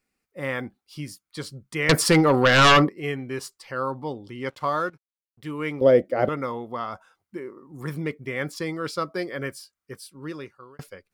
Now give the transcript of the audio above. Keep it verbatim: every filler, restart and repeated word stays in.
and he's just dancing around in this terrible leotard, doing like, I don't know, uh, rhythmic dancing or something. And it's, it's really horrific.